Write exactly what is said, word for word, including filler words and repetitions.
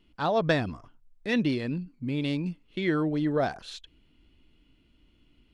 Alabama, Indian, meaning here we rest.